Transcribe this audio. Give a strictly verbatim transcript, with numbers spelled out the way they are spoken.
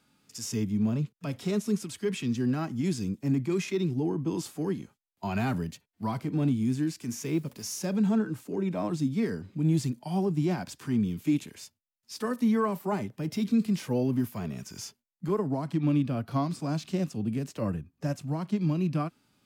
To save you money by canceling subscriptions you're not using and negotiating lower bills for you. On average, Rocket Money users can save up to seven hundred forty dollars a year when using all of the app's premium features. Start the year off right by taking control of your finances. Go to rocket money dot com slash cancel to get started. That's rocket money dot com.